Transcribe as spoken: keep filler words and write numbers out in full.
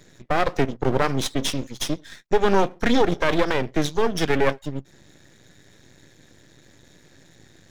parte di programmi specifici devono prioritariamente svolgere le attività